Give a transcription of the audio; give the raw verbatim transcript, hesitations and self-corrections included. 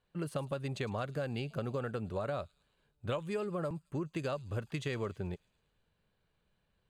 సంపాదించే మార్గాన్ని కనుగొనడం ద్వారా ద్రవ్యోల్బణం పూర్తిగా భర్తీ చేయబడుతుంది.